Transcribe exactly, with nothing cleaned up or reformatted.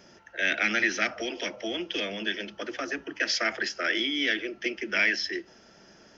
é, analisar ponto a ponto onde a gente pode fazer, porque a safra está aí e a gente tem que dar esse,